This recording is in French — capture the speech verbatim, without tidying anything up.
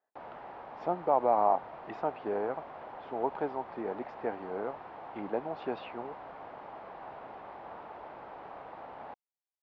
Sainte Barbara et saint Pierre sont représentés à l'extérieur et l'Annonciation